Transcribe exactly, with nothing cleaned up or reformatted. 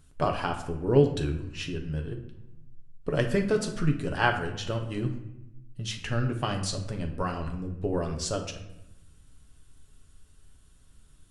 About half the world do, she admitted. But I think that's a pretty good average, don't you? And she turned to find something in Brown who moved more on the subject.